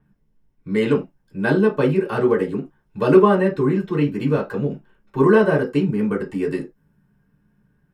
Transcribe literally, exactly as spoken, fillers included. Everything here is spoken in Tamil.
மேலும் நல்ல பயிர் அறுவடையும் வலுவான தொழில்துறை விரிவாக்கமும் பொருளாதாரத்தை மேம்படுத்தியது.